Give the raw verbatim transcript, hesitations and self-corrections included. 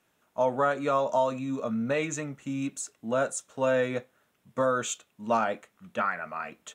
All right, y'all, all you amazing peeps, let's play Burst Like Dynamite.